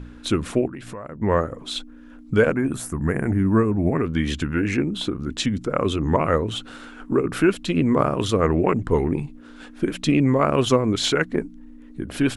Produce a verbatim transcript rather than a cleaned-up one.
to forty-five miles. That is, the man who rode one of these divisions of the two thousand miles rode fifteen miles on one pony, fifteen miles on the second, and fifteen